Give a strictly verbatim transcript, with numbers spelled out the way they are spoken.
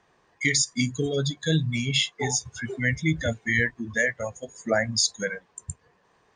Its ecological niche is frequently compared to that of a flying squirrel.